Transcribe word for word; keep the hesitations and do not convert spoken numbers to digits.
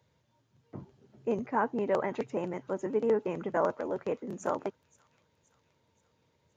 Incognito Entertainment was a video game developer located in Salt Lake.